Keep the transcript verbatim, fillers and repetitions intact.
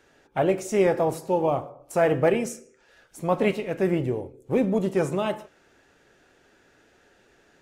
Алексея Толстого «Царь Борис», смотрите это видео. Вы будете знать,